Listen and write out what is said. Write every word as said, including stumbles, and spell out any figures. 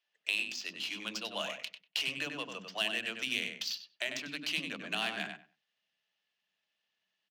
Apes and humans alike. Kingdom of the Planet of the Apes. Enter the kingdom in IMAX.